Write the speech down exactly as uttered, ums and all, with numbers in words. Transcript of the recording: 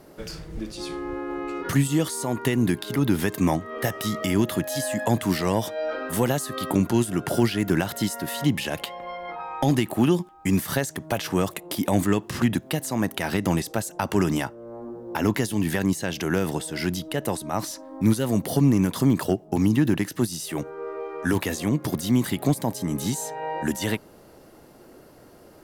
Des tissus. Plusieurs centaines de kilos de vêtements, tapis et autres tissus en tout genre, voilà ce qui compose le projet de l'artiste Philippe Jacques. En découdre, une fresque patchwork qui enveloppe plus de quatre cents mètres carrés dans l'espace Apollonia. À l'occasion du vernissage de l'œuvre ce jeudi quatorze mars, nous avons promené notre micro au milieu de l'exposition. L'occasion pour Dimitri Constantinidis, le directeur